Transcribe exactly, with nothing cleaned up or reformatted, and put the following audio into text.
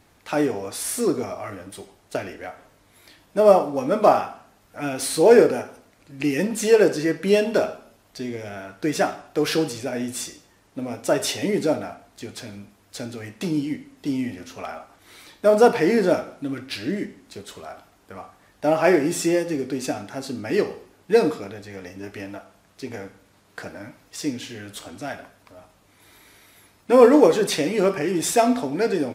它有四个二元组在里边。那么我们把呃所有的连接了这些边的这个对象都收集在一起，那么在前域这呢就称称之为定义域，定义域就出来了。那么在培育这，那么值域就出来了，对吧？当然还有一些这个对象它是没有任何的这个连接边的，这个可能性是存在的，对吧？那么如果是前域和培育相同的这种